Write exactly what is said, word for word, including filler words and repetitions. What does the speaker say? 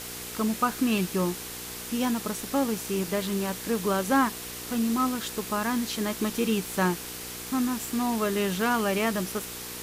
кому похмелью. Яна просыпалась и, даже не открыв глаза, понимала, что пора начинать материться. Она снова лежала рядом со